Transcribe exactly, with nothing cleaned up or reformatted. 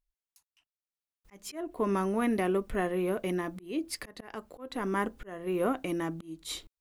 Achiel kuom ang'wen ndalo prariyo en abich kata a kwota mar prariyo en abich.